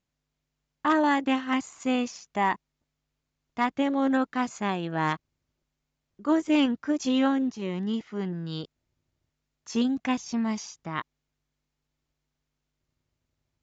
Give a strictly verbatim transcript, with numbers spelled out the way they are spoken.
阿波で発生した建物火災はごぜんくじよんじゅうにふんに鎮火しました。